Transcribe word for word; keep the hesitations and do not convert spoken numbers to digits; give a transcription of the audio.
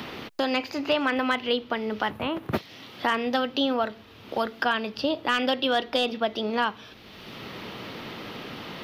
So next time அந்த மாதிரி try பண்ணி பார்த்தேன். ஸோ அந்த வட்டியும் ஒர்க் ஒர்க் ஆணுச்சு. அந்த வட்டி ஒர்க் ஆயிடுச்சு பார்த்தீங்களா.